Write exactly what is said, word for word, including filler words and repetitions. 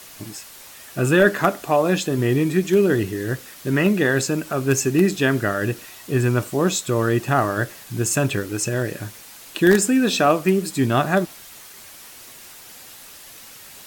As they are cut, polished, and made into jewelry here, the main garrison of the city's gem guard is in the four-story tower at the center of this area. Curiously, the Shadow Thieves do not have